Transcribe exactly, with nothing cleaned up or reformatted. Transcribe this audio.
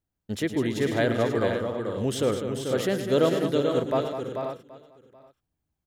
तांचे कुडीचे भायर रगडो, मुसळ तशेंच गरम उदक करपाक